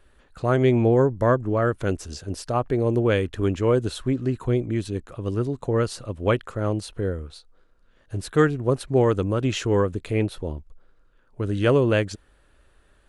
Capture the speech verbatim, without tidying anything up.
climbing more barbed wire fences and stopping on the way to enjoy the sweetly quaint music of a little chorus of white-crowned sparrows, and skirted once more the muddy shore of the cane swamp, where the yellow legs